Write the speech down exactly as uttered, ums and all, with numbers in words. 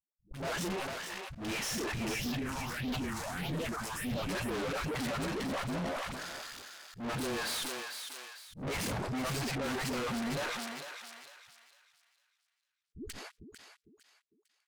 No sé si